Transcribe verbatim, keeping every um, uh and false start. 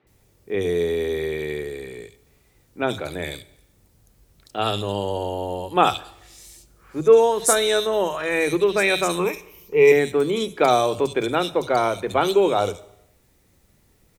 えー、なんかねあのー、まあ不動産屋の、えー、不動産屋さんのね、えーと認可を取ってるなんとかって番号がある。